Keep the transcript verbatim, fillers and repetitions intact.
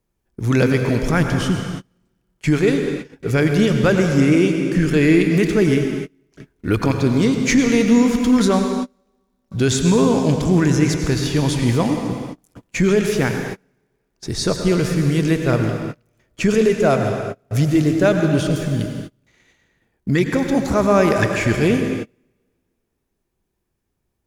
Vous l'avez compris tout sous. Curer va dire balayer, curer, nettoyer. Le cantonnier cure les douves tous les ans. De ce mot, on trouve les expressions suivantes. Curer le fien, c'est sortir le fumier de l'étable. Curer l'étable, vider l'étable de son fumier. Mais quand on travaille à curer,